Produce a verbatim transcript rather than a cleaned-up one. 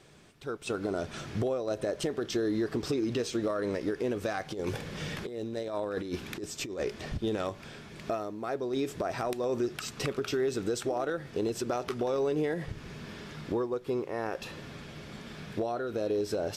Terps are going to boil at that temperature, you're completely disregarding that you're in a vacuum and they already, it's too late, you know. Um, my belief, by how low the temperature is of this water, and it's about to boil in here, we're looking at water that is uh,